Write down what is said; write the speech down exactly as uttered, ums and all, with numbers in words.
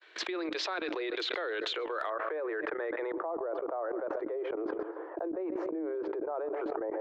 feeling decidedly discouraged over our failure to make any progress with our investigations, and Bates' news did not interest me.